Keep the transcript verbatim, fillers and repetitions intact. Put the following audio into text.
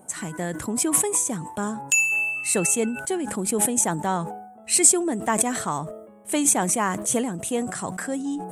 彩的同修分享吧。首先，这位同修分享到：师兄们大家好，分享下前两天考科一